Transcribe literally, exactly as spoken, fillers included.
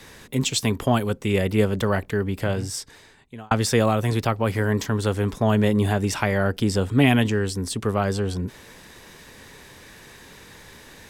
Interesting point with the idea of a director because, you know, obviously a lot of things we talk about here in terms of employment, and you have these hierarchies of managers and supervisors, and